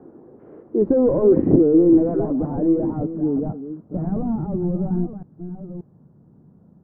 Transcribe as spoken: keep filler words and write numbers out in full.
isagoo oo sheegay naga dhaxbaxay xaaskeyga waxyaabaha aad wadaan